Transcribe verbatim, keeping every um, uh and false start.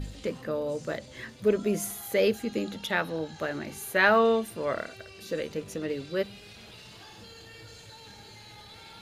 to go, but would it be safe, you think, to travel by myself, or should I take somebody with